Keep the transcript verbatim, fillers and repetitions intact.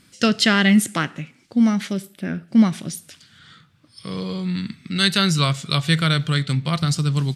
tot ce are în spate. Cum a fost? Cum a fost? Uh, noi ți-am zis, la, la fiecare proiect în parte am stat de vorbă